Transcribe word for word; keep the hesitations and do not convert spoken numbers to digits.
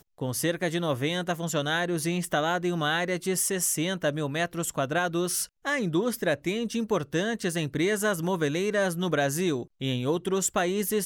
Com cerca de noventa funcionários e instalada em uma área de sessenta mil metros quadrados, a indústria atende importantes empresas moveleiras no Brasil e em outros países